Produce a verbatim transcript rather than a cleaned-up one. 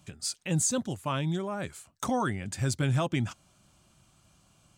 and simplifying your life. Corient has been helping